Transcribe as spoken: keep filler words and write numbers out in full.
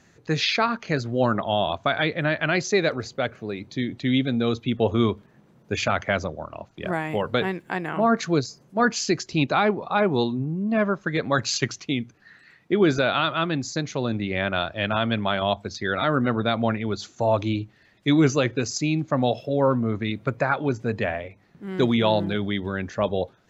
the shock has worn off. I, I and I and I say that respectfully to to even those people who the shock hasn't worn off yet. Right. For. But I, I know March was March sixteenth. I I will never forget March sixteenth. It was uh, I'm in central Indiana and I'm in my office here, and I remember that morning it was foggy. It was like the scene from a horror movie, but that was the day mm-hmm. that we all knew we were in trouble.